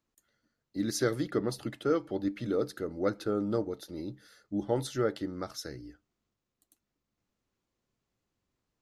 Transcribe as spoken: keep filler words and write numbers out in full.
Il servit comme instructeur pour des pilotes comme Walter Nowotny ou Hans-Joachim Marseille.